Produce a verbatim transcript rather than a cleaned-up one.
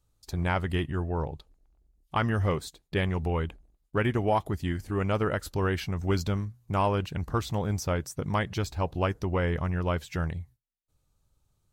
to navigate your world. I'm your host, Daniel Boyd, ready to walk with you through another exploration of wisdom, knowledge, and personal insights that might just help light the way on your life's journey.